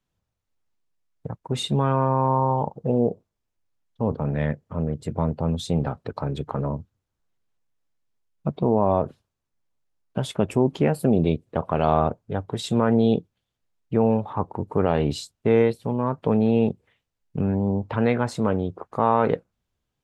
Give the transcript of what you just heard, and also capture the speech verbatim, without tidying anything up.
屋久島を、そうだね。あの、一番楽しんだって感じかな。あとは、確か長期休みで行ったから、屋久島によんはくくらいして、その後に、うん、種子島に行くか、